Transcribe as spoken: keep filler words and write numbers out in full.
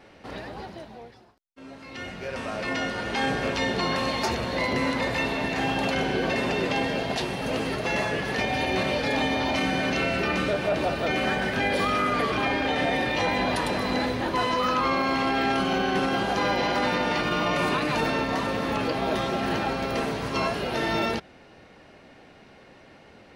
Forget about it.